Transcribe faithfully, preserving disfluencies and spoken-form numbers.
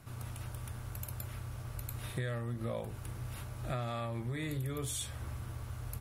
Here we go. Uh, we use